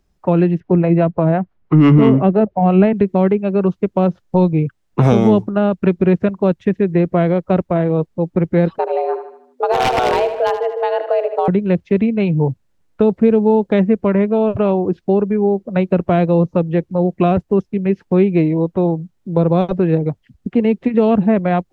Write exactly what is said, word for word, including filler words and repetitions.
College school नहीं जा पाया, हम्म तो हम्म, अगर ऑनलाइन रिकॉर्डिंग अगर उसके पास होगी तो वो हाँ अपना प्रिपरेशन को अच्छे से दे पाएगा, कर पाएगा, उसको प्रिपेयर कर लेगा। मगर अगर हाँ, लाइव क्लासेस में अगर कोई रिकॉर्डिंग लेक्चर ही नहीं हो तो फिर वो कैसे पढ़ेगा, और स्कोर भी वो नहीं कर पाएगा उस सब्जेक्ट में, वो क्लास तो उसकी मिस हो ही गई, वो तो बर्बाद हो जाएगा। लेकिन एक चीज और है, मैं आपको